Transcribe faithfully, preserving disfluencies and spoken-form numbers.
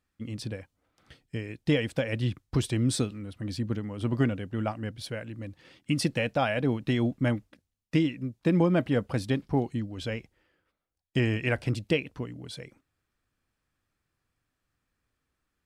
indtil da. Øh, derefter er de på stemmesedlen, hvis man kan sige på den måde, så begynder det at blive langt mere besværligt. Men indtil da, der er det jo, det er jo man, det, den måde, man bliver præsident på i U S A, øh, eller kandidat på i U S A,